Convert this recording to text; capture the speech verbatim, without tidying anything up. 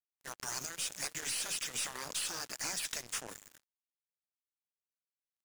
Your brothers and your sisters are outside asking for you.